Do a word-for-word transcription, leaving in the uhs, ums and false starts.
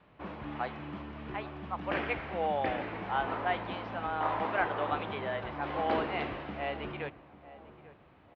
はい。はい、まあ、これ結構、あの、最近その、僕らの動画見ていただいて、加工をね、え、できるように